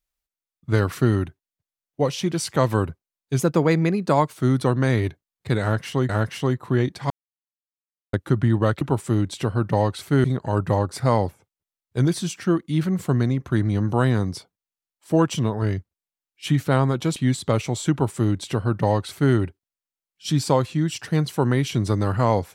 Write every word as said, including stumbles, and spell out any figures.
their food. What she discovered is that the way many dog foods are made can actually actually create toxins that could be superfoods to her dog's food and our dog's health. And this is true even for many premium brands. Fortunately, she found that just use special superfoods to her dog's food, she saw huge transformations in their health.